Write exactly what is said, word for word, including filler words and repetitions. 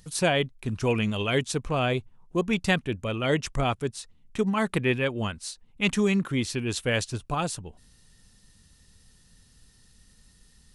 outside controlling a large supply will be tempted by large profits to market it at once and to increase it as fast as possible.